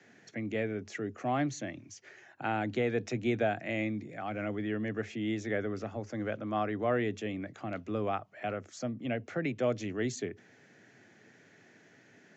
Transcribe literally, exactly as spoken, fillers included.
It's been gathered through crime scenes, uh, gathered together. And I don't know whether you remember a few years ago, there was a whole thing about the Māori warrior gene that kind of blew up out of some, you know, pretty dodgy research.